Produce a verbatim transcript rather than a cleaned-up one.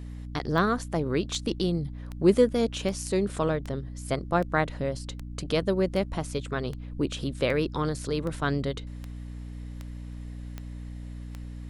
At last they reached the inn, whither their chests soon followed them, sent by Bradhurst, together with their passage money, which he very honestly refunded.